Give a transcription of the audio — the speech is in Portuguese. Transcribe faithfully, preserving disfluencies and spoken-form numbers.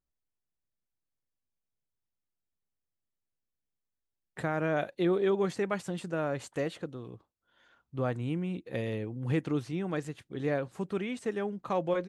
Cara, eu, eu gostei bastante da estética do, do anime. É um retrozinho, mas é tipo, ele é futurista, ele é um cowboy